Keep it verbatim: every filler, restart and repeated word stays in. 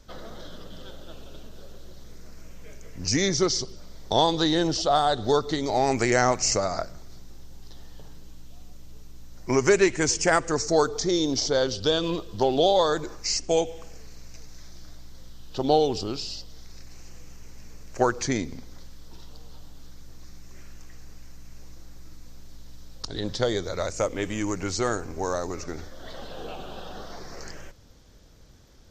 Jesus on the inside, working on the outside. Leviticus chapter fourteen says, "Then the Lord spoke to Moses," fourteen. I didn't tell you that. I thought maybe you would discern where I was going to.